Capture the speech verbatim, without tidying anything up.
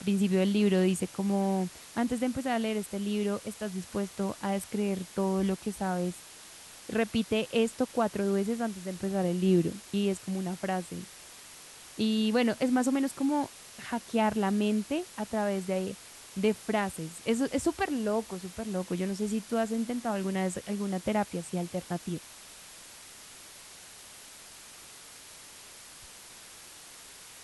principio del libro dice como, antes de empezar a leer este libro, ¿estás dispuesto a descreer todo lo que sabes? Repite esto cuatro veces antes de empezar el libro, y es como una frase. Y bueno, es más o menos como hackear la mente a través de, de frases. Eso es súper loco, súper loco. Yo no sé si tú has intentado alguna vez alguna terapia así alternativa.